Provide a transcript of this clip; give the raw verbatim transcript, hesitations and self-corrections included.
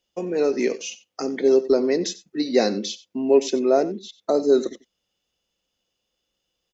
So melodiós, amb redoblaments brillants molt semblants als dels rocs.